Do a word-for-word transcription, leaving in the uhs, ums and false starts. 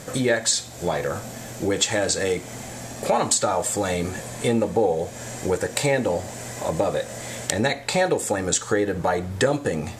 E X lighter, which has a quantum style flame in the bowl with a candle above it. And that candle flame is created by dumping